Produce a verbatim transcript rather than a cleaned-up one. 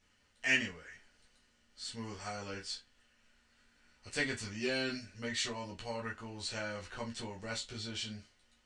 Anyway, smooth highlights. I'll take it to the end, make sure all the particles have come to a rest position.